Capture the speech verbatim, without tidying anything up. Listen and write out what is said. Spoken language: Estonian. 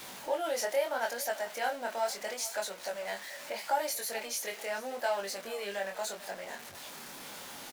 Olulise teemana tõstatati andmebaaside ristkasutamine ehk karistusregistrite ja muu taolise piiriülene kasutamine.